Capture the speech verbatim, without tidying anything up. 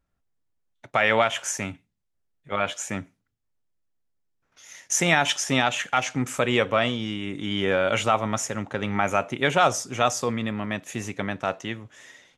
Epá, eu acho que sim. Eu acho que sim. Sim, acho que sim, acho, acho que me faria bem e, e, eh, ajudava-me a ser um bocadinho mais ativo. Eu já, já sou minimamente fisicamente ativo